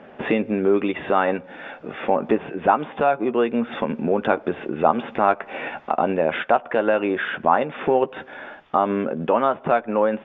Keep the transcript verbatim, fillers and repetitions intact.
zehnten möglich sein, von, bis Samstag übrigens, von Montag bis Samstag an der Stadtgalerie Schweinfurt, am Donnerstag, neunzehnten